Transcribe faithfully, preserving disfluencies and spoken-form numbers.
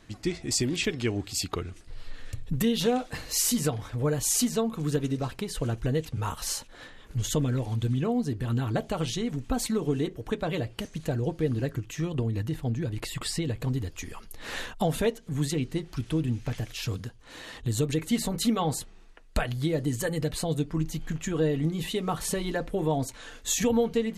Et c'est Michel Guéraud qui s'y colle. Déjà six ans, voilà six ans que vous avez débarqué sur la planète Mars. Nous sommes alors en deux mille onze et Bernard Latarjet vous passe le relais pour préparer la capitale européenne de la culture dont il a défendu avec succès la candidature. En fait, vous héritez plutôt d'une patate chaude. Les objectifs sont immenses. Pallier à des années d'absence de politique culturelle, unifier Marseille et la Provence, surmonter les